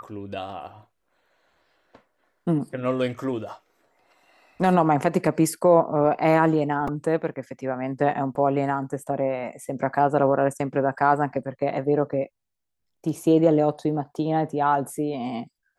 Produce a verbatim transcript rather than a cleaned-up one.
includa... Mm. che non lo includa. No, no, ma infatti capisco, eh, è alienante, perché effettivamente è un po' alienante stare sempre a casa, lavorare sempre da casa, anche perché è vero che ti siedi alle otto di mattina e ti alzi e